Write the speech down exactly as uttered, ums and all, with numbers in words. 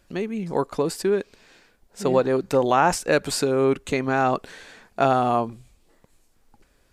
maybe, or close to it. So yeah. what it, the last episode came out, um,